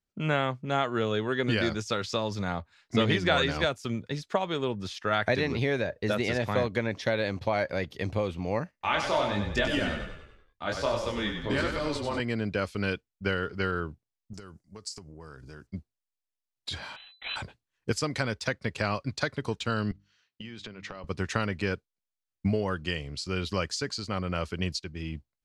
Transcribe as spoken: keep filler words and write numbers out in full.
No, not really. We're gonna yeah. do this ourselves now. So he's got he's now. got some. He's probably a little distracted. I didn't with, hear that. Is the N F L client. gonna try to imply like impose more? I saw an indefinite. Yeah. I saw somebody. The N F L is wanting an indefinite. They're they're they're. What's the word? They're. God, it's some kind of technical technical term used in a trial, but they're trying to get more games. There's like six is not enough. It needs to be